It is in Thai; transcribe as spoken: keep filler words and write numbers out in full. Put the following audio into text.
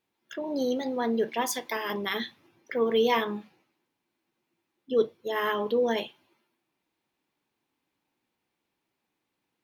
พรุ่งนี้มันวันหยุดราชการนะ รู้ริยัง หยุดยาวด้วย